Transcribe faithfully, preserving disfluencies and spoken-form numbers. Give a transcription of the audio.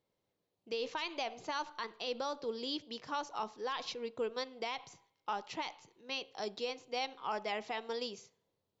They find themselves unable to leave because of large recruitment debts or threats made against them or their families.